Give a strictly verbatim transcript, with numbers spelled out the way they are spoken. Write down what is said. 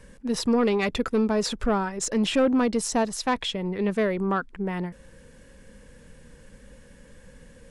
This morning I took them by surprise and showed my dissatisfaction in a very marked manner.